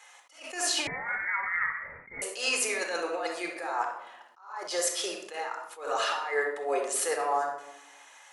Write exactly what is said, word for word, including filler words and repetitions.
Take this chair. It's easier than the one you got. I just keep that for the hired boy to sit on.